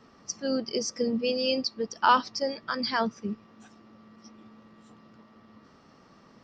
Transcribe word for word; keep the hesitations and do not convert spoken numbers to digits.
Fast food is convenient but often unhealthy.